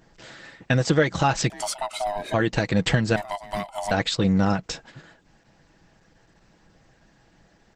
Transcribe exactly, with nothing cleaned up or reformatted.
And that's a very classic description of a heart attack, and it turns out it's actually not.